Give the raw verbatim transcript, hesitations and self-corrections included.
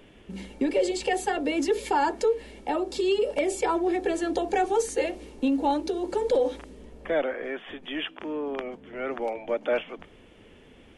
E o que a gente quer saber, de fato, é o que esse álbum representou para você, enquanto cantor. Cara, esse disco, primeiro, bom, boa tarde pra